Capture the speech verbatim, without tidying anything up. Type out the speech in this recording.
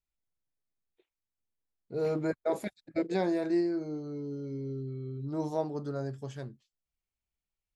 Euh, ben, en fait, j'aimerais bien y aller euh, novembre de l'année prochaine.